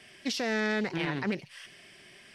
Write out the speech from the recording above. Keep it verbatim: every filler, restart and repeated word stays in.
and mm. I mean,